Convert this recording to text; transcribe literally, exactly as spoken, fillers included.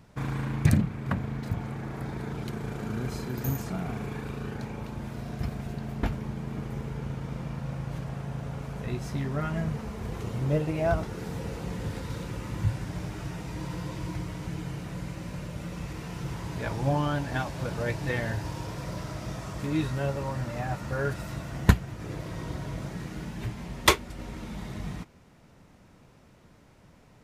This is inside. A C running, humidity out. Got one output right there. Could use another one in the aft berth.